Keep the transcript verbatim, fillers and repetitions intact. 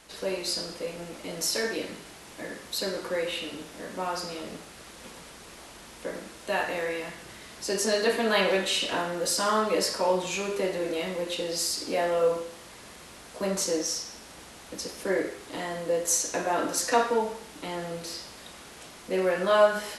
play you something in Serbian, or Serbo-Croatian, or Bosnian, from that area. So it's in a different language. Um, the song is called Žute dunje, which is yellow quinces. It's a fruit, and it's about this couple, and they were in love,